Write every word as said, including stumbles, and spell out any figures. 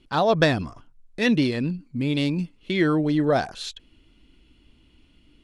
Alabama, Indian, meaning here we rest.